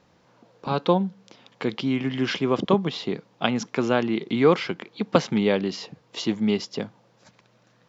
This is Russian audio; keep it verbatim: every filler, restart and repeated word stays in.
Потом, какие люди шли в автобусе, они сказали «ёршик» и посмеялись все вместе.